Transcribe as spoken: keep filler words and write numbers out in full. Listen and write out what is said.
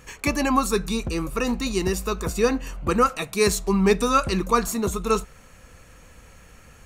que tenemos aquí enfrente. Y en esta ocasión, bueno, aquí es un método el cual si nosotros